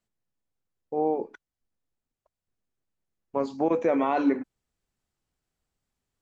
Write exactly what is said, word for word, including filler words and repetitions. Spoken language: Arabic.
هو مظبوط يا معلم.